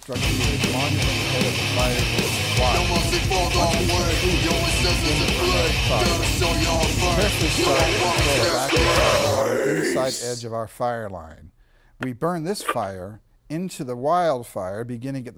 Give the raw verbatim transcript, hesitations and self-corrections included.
Structure is long as the head of the fire is wide. No more sleep all the way. Your ancestors in blood. Gonna show you all fire. The inside edge of our fire line. We burn this fire into the wildfire beginning at the